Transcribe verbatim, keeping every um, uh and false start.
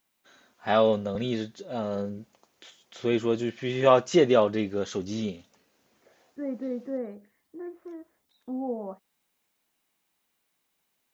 还有能力，嗯、所以说就必须要戒掉这个手机瘾。对对对，但是我